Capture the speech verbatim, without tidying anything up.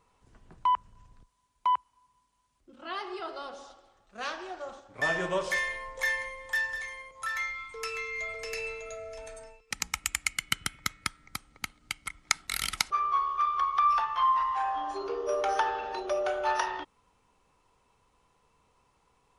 Radio dos. Radio dos. Radio dos.